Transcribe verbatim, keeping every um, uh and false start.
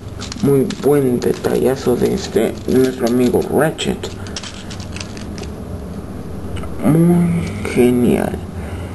Muy buen detallazo de este, de nuestro amigo Ratchet. Muy genial.